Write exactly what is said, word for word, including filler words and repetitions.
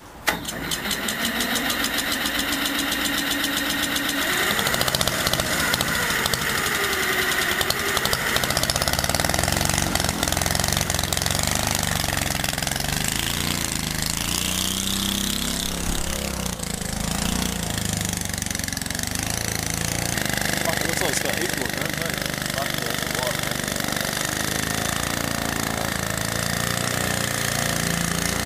It's got equal, don't they?